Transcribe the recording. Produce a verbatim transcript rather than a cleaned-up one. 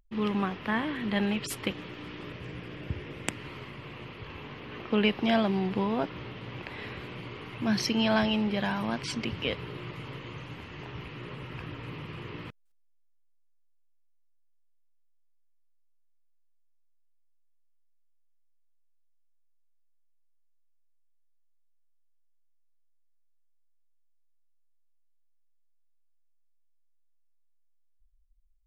bulu mata dan lipstick. Kulitnya lembut, masih ngilangin jerawat sedikit.